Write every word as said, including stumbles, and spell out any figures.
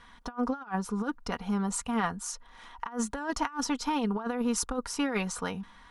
Danglars looked at him askance, as though to ascertain whether he spoke seriously.